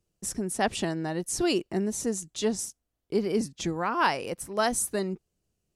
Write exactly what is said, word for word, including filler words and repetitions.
misconception that it's sweet, and this is just, it is dry. It's less than